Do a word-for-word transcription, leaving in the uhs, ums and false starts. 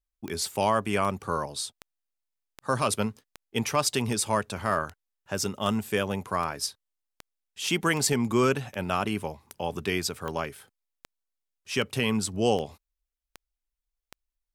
is far beyond pearls. Her husband, entrusting his heart to her, has an unfailing prize. She brings him good and not evil all the days of her life. She obtains wool